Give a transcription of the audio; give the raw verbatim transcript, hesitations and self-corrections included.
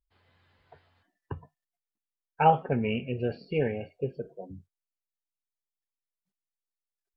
Alchemy is a serious discipline.